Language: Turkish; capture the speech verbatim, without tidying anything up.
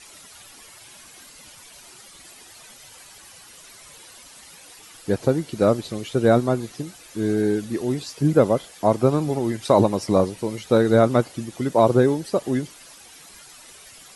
Ya tabii ki de abi sonuçta Real Madrid'in e, bir oyun stili de var. Arda'nın buna uyum sağlaması lazım. Sonuçta Real Madrid gibi bir kulüp Arda'ya uyum, sa- uyum